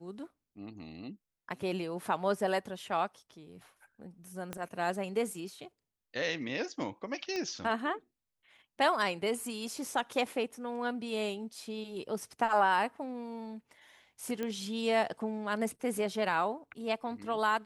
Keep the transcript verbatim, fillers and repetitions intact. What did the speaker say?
tudo. Uhum. Aquele, o famoso eletrochoque que dos anos atrás ainda existe. É mesmo? Como é que é isso? Aham. Então, ainda existe, só que é feito num ambiente hospitalar com cirurgia, com anestesia geral e é Uhum. controlado